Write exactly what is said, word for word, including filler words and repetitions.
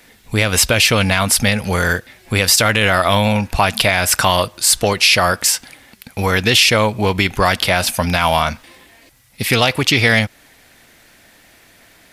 We have a special announcement where we have started our own podcast called Sports Sharks, where this show will be broadcast from now on. If you like what you're hearing,